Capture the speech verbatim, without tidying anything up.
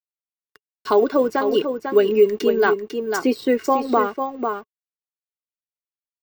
口吐真言，永遠建立，說說謊話。